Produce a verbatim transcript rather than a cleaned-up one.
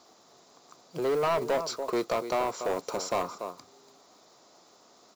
Layla bought Kueh Dadar for Thursa